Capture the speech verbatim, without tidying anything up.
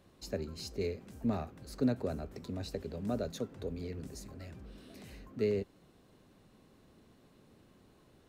したりして、まあ少なくはなってきましたけど、まだちょっと見えるんですよね。で